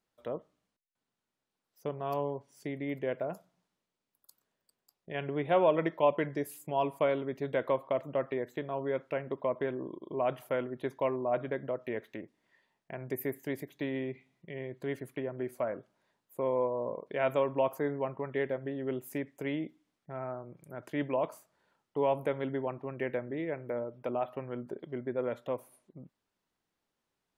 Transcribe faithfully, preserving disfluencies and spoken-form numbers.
stub. So now cd data, and we have already copied this small file which is deck of cards dot t x t. Now we are trying to copy a large file which is called large deck dot t x t, and this is three sixty, three fifty M B file. So as our block size is one twenty-eight M B, you will see three um, uh, three blocks. Two of them will be one twenty-eight M B, and uh, the last one will will be the rest of